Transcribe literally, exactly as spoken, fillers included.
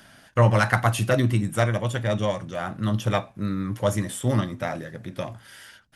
Proprio la capacità di utilizzare la voce che ha Giorgia non ce l'ha mh, quasi nessuno in Italia, capito?